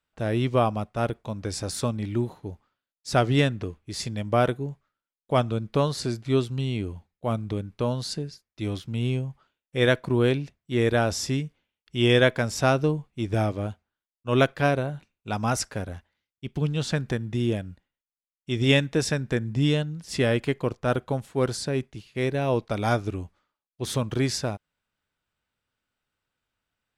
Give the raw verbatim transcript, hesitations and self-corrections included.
te iba a matar con desazón y lujo, sabiendo, y sin embargo, cuando entonces, Dios mío, cuando entonces, Dios mío, era cruel y era así, y era cansado y daba, no la cara, la máscara, y puños se entendían, y dientes se entendían si hay que cortar con fuerza y tijera o taladro, o sonrisa